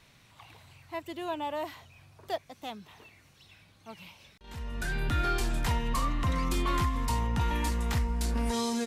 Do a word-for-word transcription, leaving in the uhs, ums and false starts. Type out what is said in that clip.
have to do another third attempt. Okay.